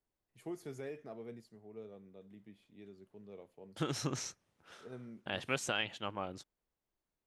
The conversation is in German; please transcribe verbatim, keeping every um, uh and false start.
Ich hol's mir selten, aber wenn ich es mir hole, dann, dann liebe ich jede Sekunde davon. Ähm, Ja, ich müsste eigentlich nochmal ins